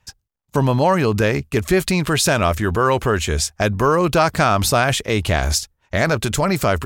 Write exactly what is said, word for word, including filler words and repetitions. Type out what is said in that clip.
For Memorial Day, get fifteen percent off your Burrow purchase at burrow.com slash ACAST and up to twenty-five